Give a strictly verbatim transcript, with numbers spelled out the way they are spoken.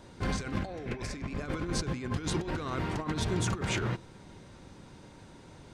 And all will see the evidence of the invisible God promised in Scripture.